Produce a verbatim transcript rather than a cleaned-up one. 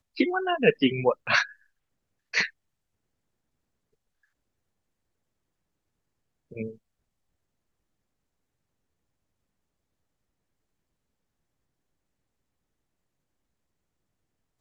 คิดว่าน่าจะจริงหมดอืม